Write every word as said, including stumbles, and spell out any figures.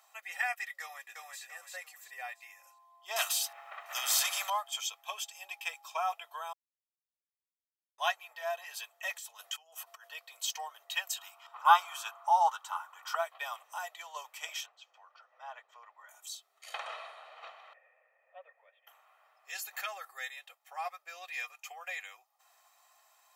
I'd be happy to go into this, and thank you for the idea. Yes, those Ziggy marks are supposed to indicate cloud-to-ground. Lightning data is an excellent tool for predicting storm intensity, and I use it all the time to track down ideal locations for dramatic photographs. Other question. Is the color gradient a probability of a tornado?